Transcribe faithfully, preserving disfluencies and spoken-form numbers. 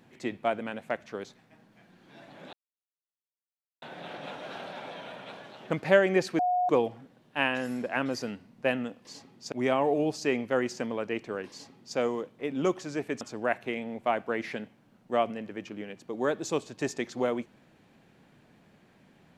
by the manufacturers. Comparing this with Google and Amazon, then so we are all seeing very similar data rates. So it looks as if it's a racking vibration rather than individual units. But we're at the sort of statistics where we